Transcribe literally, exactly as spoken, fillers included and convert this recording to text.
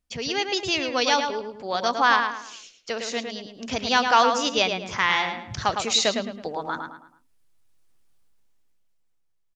就因为毕竟如果要读博的话，就是你你肯定要高绩点，你才好去升博嘛。